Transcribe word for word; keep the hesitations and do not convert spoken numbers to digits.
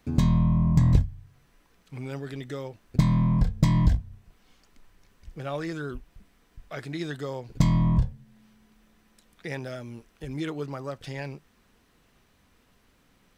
And then we're going to go, and I'll either, I can either go and um, and mute it with my left hand,